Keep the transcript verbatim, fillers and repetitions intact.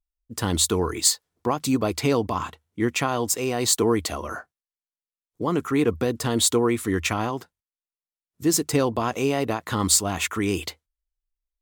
Bedtime Stories, brought to you by Talebot, your child's A I storyteller. Want to create a bedtime story for your child? Visit talebot A I dot com slash create.